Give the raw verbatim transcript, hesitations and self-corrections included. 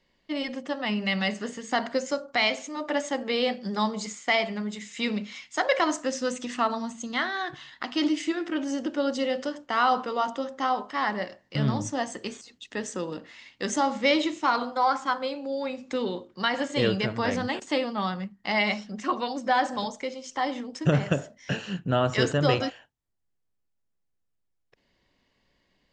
Querido também, né? Mas você sabe que eu sou péssima pra saber nome de série, nome de filme. Sabe aquelas pessoas que falam assim: "Ah, aquele filme produzido pelo diretor tal, pelo ator tal". Cara, eu não Hum, sou essa- esse tipo de pessoa. Eu só vejo e falo: "Nossa, amei muito". Mas eu assim, depois eu também. nem sei o nome. É, então vamos dar as mãos que a gente tá junto nessa. Nossa, Eu eu sou também. do